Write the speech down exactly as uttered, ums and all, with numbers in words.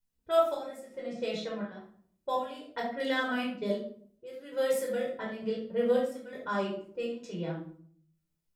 പ്രോഫോറസിസിന് ശേഷമുള്ള poly acrylamide gel irreversible അല്ലെങ്കിൽ reversible ആയി സ്റ്റെയിൻ ചെയ്യാം.